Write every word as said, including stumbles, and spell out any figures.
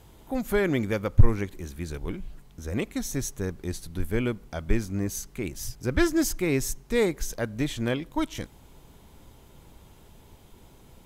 Confirming that the project is feasible, the next step is to develop a business case. The business case takes additional questions.